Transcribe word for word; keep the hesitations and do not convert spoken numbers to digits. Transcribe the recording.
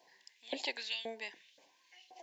мультик зомби